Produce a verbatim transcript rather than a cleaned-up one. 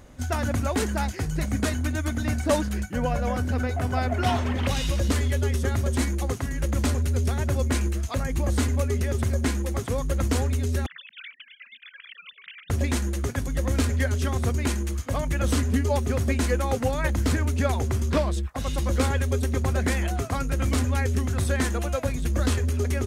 Starting to blow inside, sexy bed with the wiggling toes. You are the one to make my mind blow. Five foot three and I share my cheek. I was reading the book to the side of me. I like what she fully here to get deep when I talk on the phone. You sound deep, but if we ever really get a chance of me, I'm gonna sweep you off your feet. You know why? Here we go. Cause I'm a tougher guy that will take you by the hand under the moonlight through the sand. I'm with the waves of crashing against